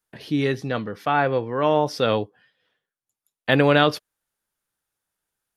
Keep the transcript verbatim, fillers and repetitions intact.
he is number five overall. So anyone else?